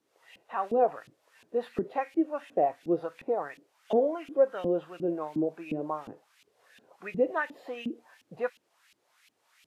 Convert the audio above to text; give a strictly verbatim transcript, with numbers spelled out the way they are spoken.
However, this protective effect was apparent only for those with a normal B M I. We did not see different